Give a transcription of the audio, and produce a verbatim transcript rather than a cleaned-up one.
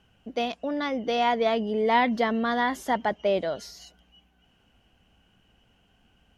de una aldea de Aguilar llamada Zapateros.